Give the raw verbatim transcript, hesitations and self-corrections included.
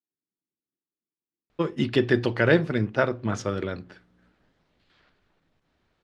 Y que te tocará enfrentar más adelante.